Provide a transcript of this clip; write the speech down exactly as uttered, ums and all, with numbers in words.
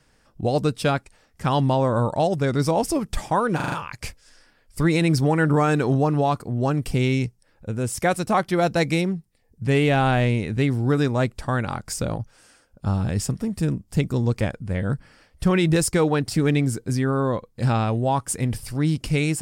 Waldichuk, Kyle Muller are all there. There's also Tarnok. Three innings, one earned run, one walk, one K. The scouts I talked to at that game, they uh, they really like Tarnok, so uh, it's something to take a look at there. Tony Disco went two innings, zero uh, walks, and three Ks.